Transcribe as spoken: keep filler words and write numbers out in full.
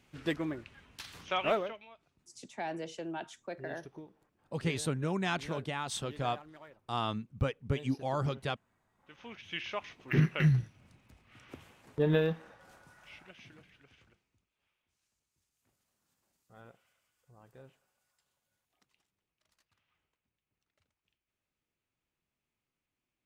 dégommé. Ça arrive ouais, ouais. sur moi. To transition much quicker. Okay, so no natural gas hookup, um, but but you are hooked up. C'est fou, si je charge, faut que je prenne. Viens me lever. Je suis là, je suis là, je suis là, je suis là. Voilà, marquage.